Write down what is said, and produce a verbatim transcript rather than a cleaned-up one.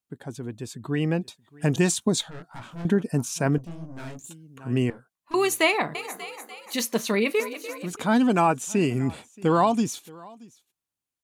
because of a disagreement, and this was her one hundred seventy-ninth premiere. Who was there? Just the three of you? It was kind of an odd scene. There were all these